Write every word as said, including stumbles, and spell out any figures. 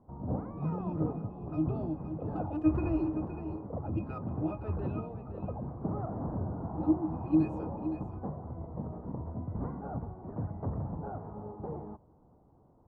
Parola, andò, andò, poate trei, poate trei, adică aproape deloc, deloc. Nu, vine să, vine să.